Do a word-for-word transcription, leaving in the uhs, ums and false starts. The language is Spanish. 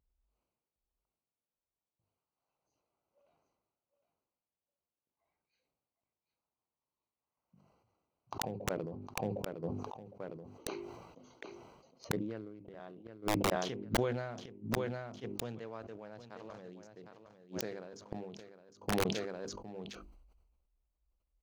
Concuerdo, concuerdo, concuerdo. Sería lo ideal, sería lo ideal. Qué buena, qué buena, qué buen debate, buena charla me diste. Te agradezco mucho, te agradezco mucho, te agradezco mucho.